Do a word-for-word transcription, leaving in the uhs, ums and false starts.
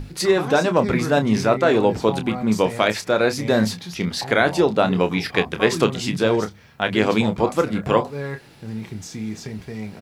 v daňovom priznaní zatajil obchod s bytmi vo Five Star Residence, čím skrátil daň vo výške dvestotisíc eur. Ak jeho vinu potvrdí prok...